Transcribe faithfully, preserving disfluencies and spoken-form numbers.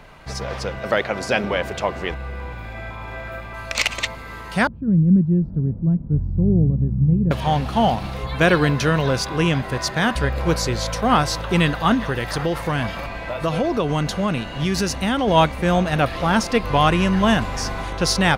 It's a, it's a very kind of Zen way of photography. Capturing images to reflect the soul of his native Hong Kong, veteran journalist Liam Fitzpatrick puts his trust in an unpredictable friend. The Holga one twenty uses analog film and a plastic body and lens to snap